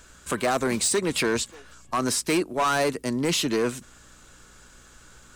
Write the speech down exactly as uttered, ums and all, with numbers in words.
for gathering signatures on the statewide initiative